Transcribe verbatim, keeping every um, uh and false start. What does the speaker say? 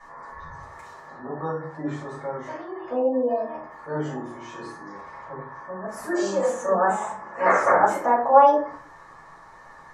Ну-ка, ты что скажешь? Привет. Скажи существенно. Существо. Насос такой.